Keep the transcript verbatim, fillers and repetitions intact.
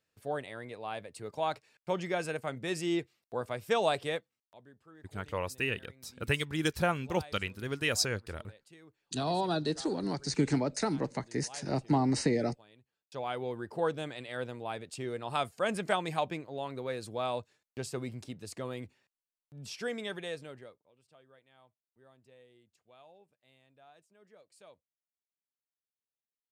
before and airing it live at two o'clock. Told you guys that if I'm busy or if I feel like it, I'll be pre- du kan klara steget. Jag tänker, blir det trendbrott eller inte? Det är väl det jag söker här. Ja, men det tror jag nog att det skulle kunna vara ett trendbrott faktiskt. Att man ser att... So I will record them and air them live at two, and I'll have friends and family helping along the way as well, just so we can keep this going. Streaming every day is no joke. I'll just tell you right now, we're on day twelve, and uh, it's no joke. So